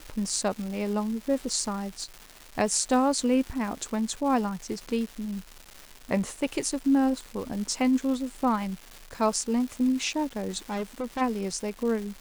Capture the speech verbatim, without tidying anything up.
and suddenly along the riversides, as stars leap out when twilight is deepening, and thickets of myrtle and tendrils of vine cast lengthening shadows over the valley as they grew.